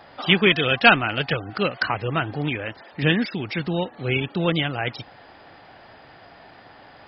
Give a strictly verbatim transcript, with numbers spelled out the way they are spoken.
集会者占满了整个卡德曼公园，人数之多为多年来